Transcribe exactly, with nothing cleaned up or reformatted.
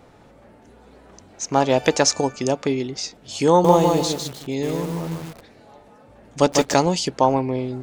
Смотри, опять осколки, да, появились? Ё-моё, ё-моё. В этой канохе, по-моему,